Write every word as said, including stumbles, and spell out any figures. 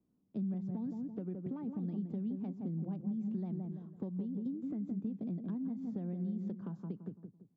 In response, the reply from the eatery has been widely slammed for being insensitive and unnecessarily sarcastic.